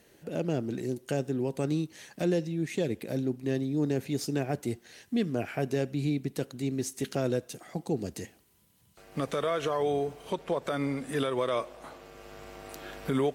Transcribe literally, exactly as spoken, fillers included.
أمام الإنقاذ الوطني الذي يشارك اللبنانيون في صناعته، مما حدا به بتقديم استقالة حكومته. نتراجع خطوة إلى الوراء للوقوف